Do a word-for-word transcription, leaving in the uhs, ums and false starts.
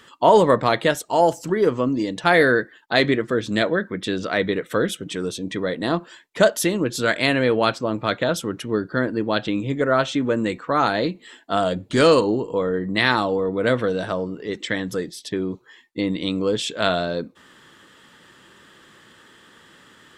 all of our podcasts, all three of them, the entire I Beat It First network, which is I Beat It First, which you're listening to right now, Cutscene, which is our anime watch-along podcast, which we're currently watching Higurashi When They Cry, uh, Go, or Now, or whatever the hell it translates to in English. Uh,